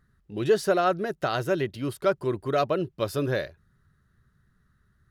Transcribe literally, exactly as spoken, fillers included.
مجھے سلاد میں تازہ لیٹیوس کا کرکرا پن پسند ہے۔